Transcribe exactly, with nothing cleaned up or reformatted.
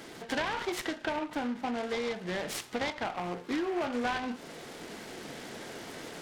De tragiske kanten fan 'e leafde sprekke al iuwenlang